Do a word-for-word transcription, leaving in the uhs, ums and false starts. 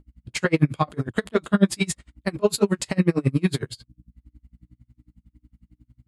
to trade in popular cryptocurrencies, and boasts over ten million users.